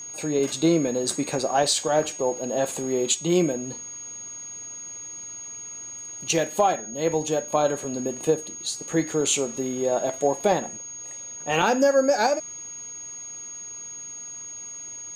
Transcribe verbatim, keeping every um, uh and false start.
three H Demon is because I scratch built an F three H Demon jet fighter, naval jet fighter from the mid fifties, the precursor of the uh, F four Phantom. And I've never met... I haven't